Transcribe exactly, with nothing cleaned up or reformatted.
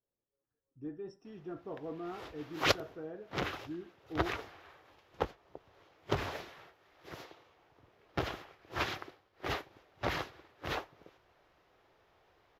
Des vestiges d'un port romain et d'une chapelle du au